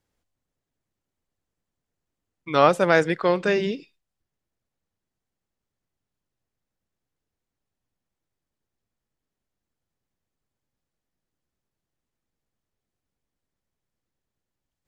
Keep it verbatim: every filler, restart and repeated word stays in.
Nossa, mas me conta aí.